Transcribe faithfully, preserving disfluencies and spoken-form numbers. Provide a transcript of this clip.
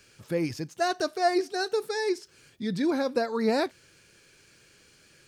face. It's not the face, not the face. You do have that react.